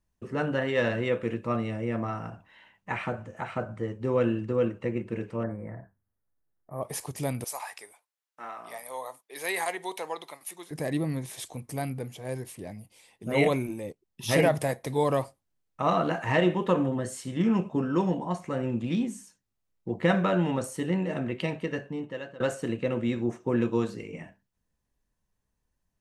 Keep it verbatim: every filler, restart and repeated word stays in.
اسكتلندا هي هي بريطانيا، هي مع احد احد دول دول التاج البريطاني يعني. اه اسكتلندا صح كده. اه. يعني هو زي هاري بوتر برضو كان في جزء تقريبا من في اسكتلندا مش عارف يعني، اللي هو هي ال- الشارع هاري بتاع التجارة. اه لا، هاري بوتر ممثلينه كلهم اصلا انجليز، وكان بقى الممثلين الامريكان كده اتنين تلاتة بس اللي كانوا بيجوا في كل جزء يعني.